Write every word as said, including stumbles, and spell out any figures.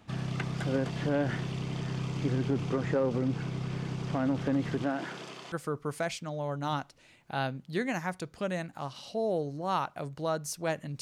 So let's uh, give it a good brush over and final finish with that. For professional or not, um, you're going to have to put in a whole lot of blood, sweat, and